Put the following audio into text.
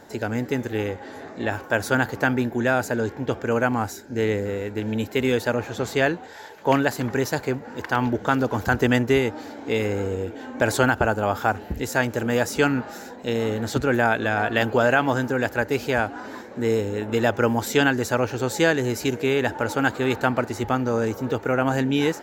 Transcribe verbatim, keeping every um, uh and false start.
Básicamente entre las personas que están vinculadas a los distintos programas de, del Ministerio de Desarrollo Social con las empresas que están buscando constantemente eh, personas para trabajar. Esa intermediación eh, nosotros la, la, la encuadramos dentro de la estrategia de, de la promoción al desarrollo social, es decir, que las personas que hoy están participando de distintos programas del MIDES